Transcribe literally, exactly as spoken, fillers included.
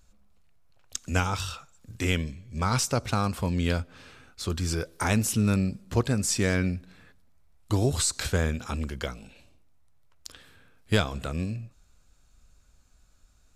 nach dem Masterplan von mir so diese einzelnen potenziellen Geruchsquellen angegangen. Ja, und dann